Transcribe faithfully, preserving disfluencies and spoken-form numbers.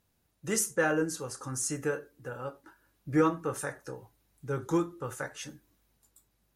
This balance was considered the buon perfetto, the good perfection.